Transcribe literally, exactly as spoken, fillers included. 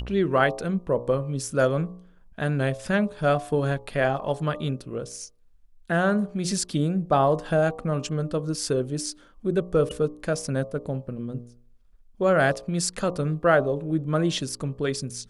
perfectly right and proper, Miss Lavon, and I thank her for her care of my interests." And Missus King bowed her acknowledgment of the service with a perfect castanet accompaniment. Whereat Miss Cotton bridled with malicious complacency.